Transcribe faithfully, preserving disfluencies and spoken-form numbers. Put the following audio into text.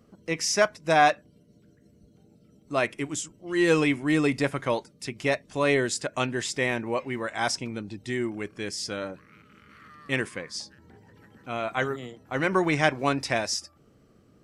except that, like, it was really, really difficult to get players to understand what we were asking them to do with this uh, interface. Uh, I, re I remember we had one test